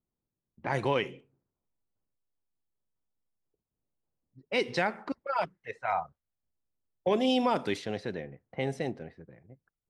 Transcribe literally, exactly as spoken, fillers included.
だいごい。え、ジャック・マーってさ、ポニーマーと一緒の人だよね。テンセントの人だよね。